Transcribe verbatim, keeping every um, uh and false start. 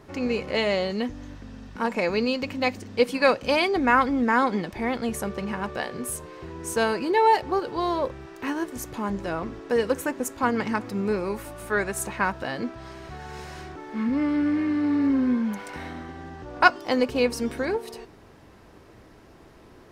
The inn. Okay, we need to connect. If you go in mountain mountain, apparently something happens. So you know what? We'll, we'll I love this pond though, but it looks like this pond might have to move for this to happen. Mm. Oh, and the cave's improved.